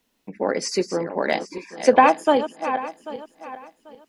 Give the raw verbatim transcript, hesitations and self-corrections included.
for is super important. So that's like,